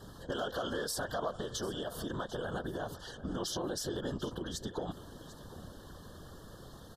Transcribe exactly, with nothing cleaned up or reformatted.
El alcalde sacaba pecho y afirma que la Navidad no solo es el evento turístico